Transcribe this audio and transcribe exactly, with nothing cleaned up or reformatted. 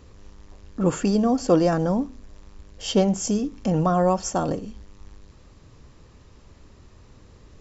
Rufino Soliano Shen Xi and Maarof Salleh